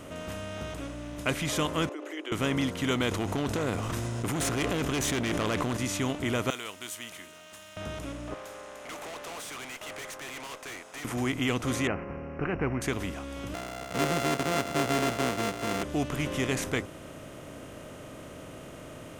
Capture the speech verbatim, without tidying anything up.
Affichant un peu plus de vingt mille kilomètres au compteur, vous serez impressionné par la condition et la valeur de ce véhicule. Nous comptons sur une équipe expérimentée, dévouée et enthousiaste, prête à vous servir. Au prix qui respecte